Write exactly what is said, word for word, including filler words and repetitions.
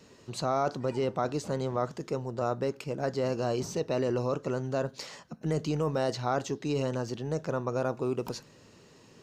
सात बजे पाकिस्तानी वक्त के मुताबिक खेला जाएगा। इससे पहले लाहौर कलंदर अपने तीनों मैच हार चुकी है। नाज़रीन करम, अगर आपको वीडियो पसंद